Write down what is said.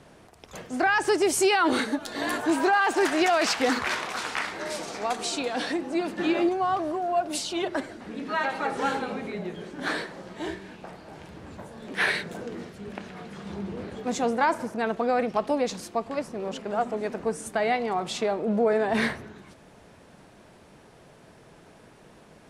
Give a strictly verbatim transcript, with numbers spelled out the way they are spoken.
Здравствуйте всем! Здравствуйте, девочки! Вообще, девки, я не могу вообще. Не плачь, классно выглядишь. Ну что, здравствуйте, наверное, поговорим потом. Я сейчас успокоюсь немножко, да, а то у меня такое состояние вообще убойное.